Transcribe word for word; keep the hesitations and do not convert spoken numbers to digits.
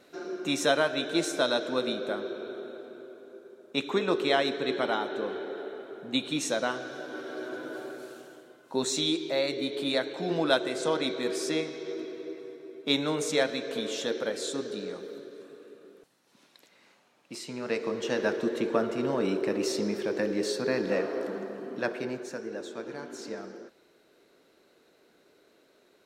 ti sarà richiesta la tua vita. E quello che hai preparato, di chi sarà? Così è di chi accumula tesori per sé e non si arricchisce presso Dio. Il Signore conceda a tutti quanti noi, carissimi fratelli e sorelle, la pienezza della sua grazia